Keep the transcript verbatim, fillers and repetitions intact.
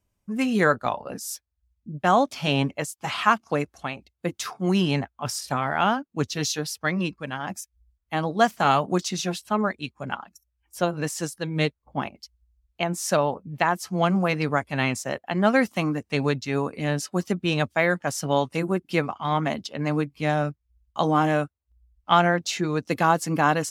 the year goes, Beltane is the halfway point between Ostara, which is your spring equinox, and Litha, which is your summer equinox. So this is the midpoint. And so that's one way they recognize it. Another thing that they would do is, with it being a fire festival, they would give homage and they would give a lot of honor to the gods and goddesses